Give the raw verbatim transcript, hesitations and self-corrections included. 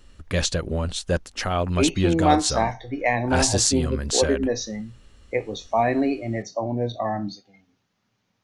guessed at once that the child must be his godson, after the animal asked to see him and said, missing, it was finally in its owner's arms again.